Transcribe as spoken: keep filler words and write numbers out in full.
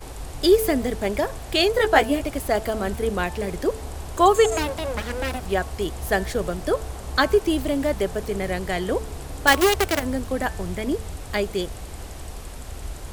ఈ సందర్భంగా కేంద్ర పర్యాటక శాఖ మంత్రి మాట్లాడుతూ కోవిడ్ నైన్టీన్ మహమ్మారి వ్యాప్తి సంక్షోభంతో అతి తీవ్రంగా దెబ్బతిన్న రంగాల్లో పర్యాటక రంగం కూడా ఉందని, అయితే